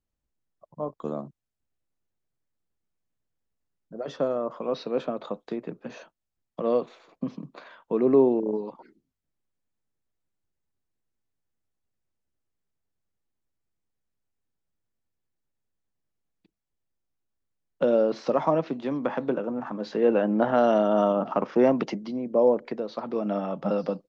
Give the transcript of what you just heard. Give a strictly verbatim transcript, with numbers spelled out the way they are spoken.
أفكر. يا باشا خلاص يا باشا، أنا اتخطيت يا باشا. خلاص. قولوا له. آه، الصراحة وأنا في الجيم بحب الأغاني الحماسية، لأنها حرفيا بتديني باور كده يا صاحبي، وأنا ب- ب-